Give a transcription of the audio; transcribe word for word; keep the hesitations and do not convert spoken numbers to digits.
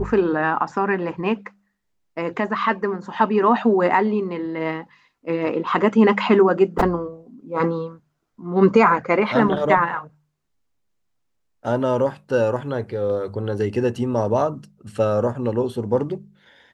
وفي الآثار اللي هناك. آه، كذا حد من صحابي راحوا وقال لي إن ال- آه، الحاجات هناك حلوة جدا، ويعني ممتعة كرحلة، انا رحت ممتعة أوي. انا رحت رحنا ك... كنا زي كده تيم مع بعض، فرحنا الاقصر برضو.